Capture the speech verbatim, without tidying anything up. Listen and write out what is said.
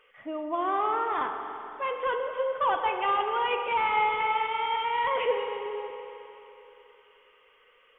คือว่าแฟนฉันเพิ่งขอแต่งงานเว้ยแก